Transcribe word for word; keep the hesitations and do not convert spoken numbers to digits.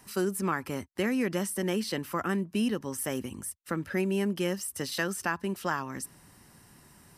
Foods Market. They're your destination for unbeatable savings, from premium gifts to show-stopping flowers.